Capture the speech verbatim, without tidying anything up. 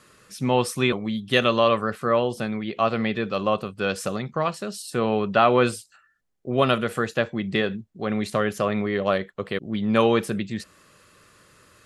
It's mostly we get a lot of referrals and we automated a lot of the selling process. So that was one of the first steps we did when we started selling. We were like, okay, we know it's a B two C